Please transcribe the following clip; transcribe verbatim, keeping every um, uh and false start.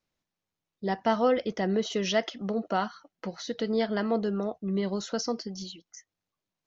La parole est à Monsieur Jacques Bompard, pour soutenir l'amendement numéro soixante-dix-huit.